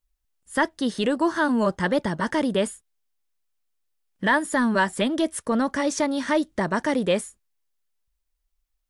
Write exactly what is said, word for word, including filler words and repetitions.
さっき昼ご飯を食べたばかりです。ランさんは先月この会社に入ったばかりです。